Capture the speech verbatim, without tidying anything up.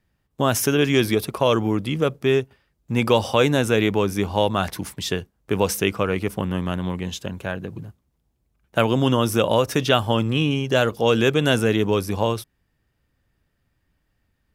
مؤثر به ریاضیات کاربردی و به نگاه‌های نظریه بازی‌ها معطوف میشه به واسطه کارهایی که فون نویمن و مورگنشترن کرده بودن. در واقع منازعات جهانی در قالب نظریه بازی‌هاست.